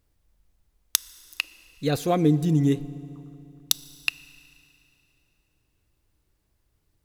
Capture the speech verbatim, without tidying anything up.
Yasua mendini nye.